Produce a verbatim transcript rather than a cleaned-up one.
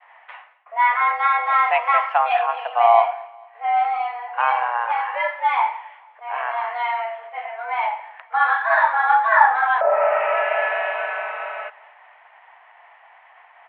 This makes this so uncomfortable. Uh, uh.